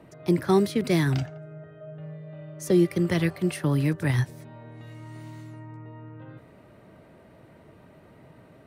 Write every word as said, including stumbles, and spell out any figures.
and calms you down so you can better control your breath.